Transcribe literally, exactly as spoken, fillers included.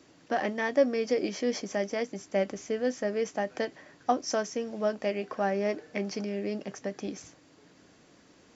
But another major issue she suggests is that the civil service started outsourcing work that required engineering expertise